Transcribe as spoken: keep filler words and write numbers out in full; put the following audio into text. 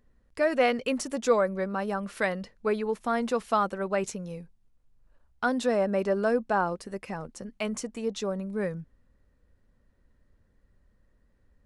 Go then into the drawing room, my young friend, where you will find your father awaiting you." Andrea made a low bow to the Count and entered the adjoining room.